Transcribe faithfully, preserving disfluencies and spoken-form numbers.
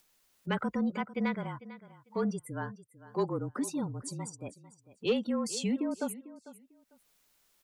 誠に勝手ながら、本日はごごろくじをもちまして、営業終了と。